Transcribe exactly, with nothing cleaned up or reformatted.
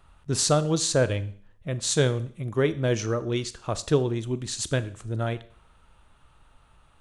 The sun was setting, and soon, in great measure at least, hostilities would be suspended for the night.